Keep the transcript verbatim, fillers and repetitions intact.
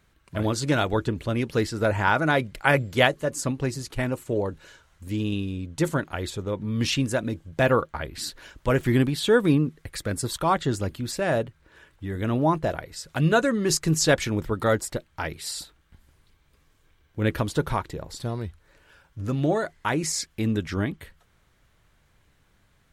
And right. once again, I've worked in plenty of places that have, and I, I get that some places can't afford the different ice or the machines that make better ice. But if you're going to be serving expensive scotches, like you said, you're going to want that ice. Another misconception with regards to ice when it comes to cocktails. Tell me. The more ice in the drink,